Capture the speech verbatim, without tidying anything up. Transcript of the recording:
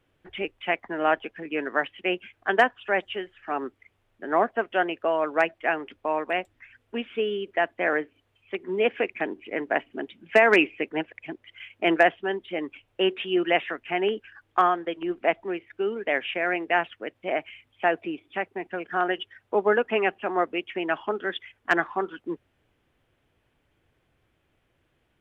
Technological University, and that stretches from the north of Donegal right down to Galway. We see that there is significant investment, very significant investment in A T U Letterkenny on the new veterinary school. They're sharing that with uh, South East Technical College, but we're looking at somewhere between one hundred and one hundred